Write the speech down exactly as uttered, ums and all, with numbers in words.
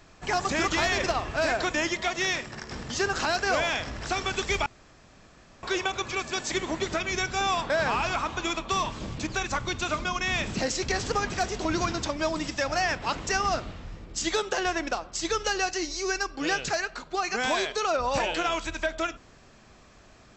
한번 들어가야 됩니다. 탱크 네 기까지 이제는 가야 돼요. 네. 쌍변도 꽤 그 이만큼 줄었으면 지금이 공격 타이밍이 될까요? 네. 아유, 한번 여기서 또 뒷다리 잡고 있죠, 정명훈이. 대시 가스멀티까지 돌리고 있는 정명훈이기 때문에 박재훈 지금 달려야 됩니다. 지금 달려야지 이후에는 물량 차이를 극복하기가 네. 더 힘들어요. 탱크 나올 수 있는 팩토리